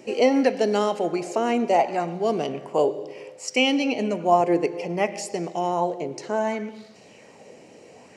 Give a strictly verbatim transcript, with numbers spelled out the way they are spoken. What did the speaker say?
At the end of the novel, we find that young woman, quote, standing in the water that connects them all in time